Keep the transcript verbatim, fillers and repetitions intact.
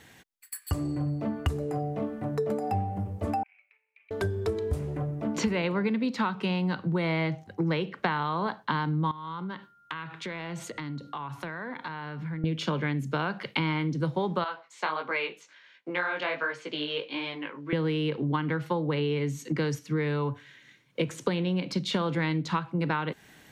Today, we're going to be talking with Lake Bell, a mom, actress, and author of her new children's book. And the whole book celebrates neurodiversity in really wonderful ways, goes through explaining it to children, talking about it